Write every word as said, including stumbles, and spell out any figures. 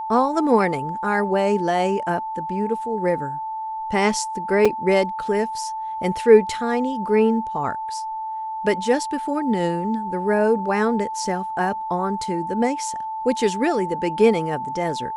All the morning our way lay up the beautiful river, past the great red cliffs and through tiny green parks. But just before noon, the road wound itself up onto the mesa, which is really the beginning of the desert.